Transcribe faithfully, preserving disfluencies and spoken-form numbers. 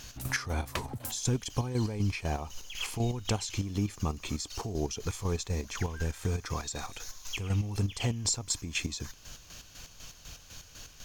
Travel. Soaked by a rain shower, four dusky leaf monkeys pause at the forest edge while their fur dries out. There are more than ten subspecies of